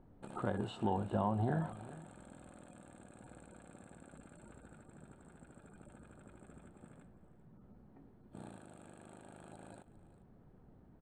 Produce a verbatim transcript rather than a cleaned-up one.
Try to slow it down here.